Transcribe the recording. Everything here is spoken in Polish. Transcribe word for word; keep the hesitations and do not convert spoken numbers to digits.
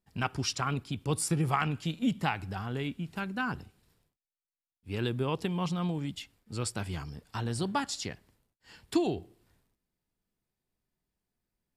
napuszczanki, podsrywanki i tak dalej, i tak dalej. Wiele by o tym można mówić, zostawiamy. Ale zobaczcie, tu